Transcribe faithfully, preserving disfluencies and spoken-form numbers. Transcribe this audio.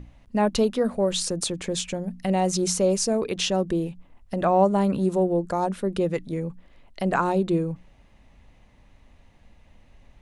Now take your horse, said Sir Tristram, and as ye say so, it shall be, and all thine evil will God forgive it you, and I do.